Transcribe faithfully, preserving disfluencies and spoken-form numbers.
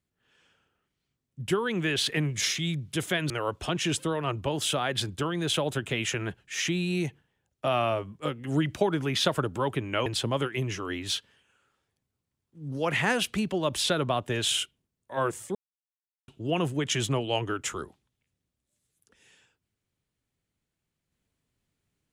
During this, and she defends, there were punches thrown on both sides, and during this altercation, she uh, uh, reportedly suffered a broken nose and some other injuries. What has people upset about this are three, one of which is no longer true.